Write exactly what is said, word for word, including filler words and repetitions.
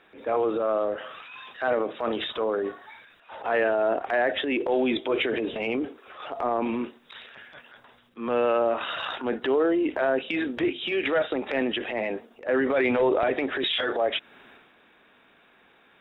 That was uh, kind of a funny story. I uh, I actually always butcher his name. Um, Ma- Midori, uh, he's a big, huge wrestling fan in Japan. Everybody knows. I think Chris Jericho actually